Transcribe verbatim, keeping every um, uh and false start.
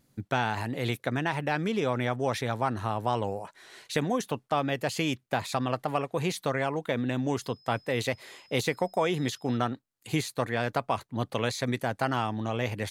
päähän, eli me nähdään miljoonia vuosia vanhaa valoa. Se muistuttaa meitä siitä samalla tavalla kuin historian lukeminen muistuttaa, että ei se, ei se koko ihmiskunnan historia ja tapahtumat ole se, mitä tänä aamuna lehdestä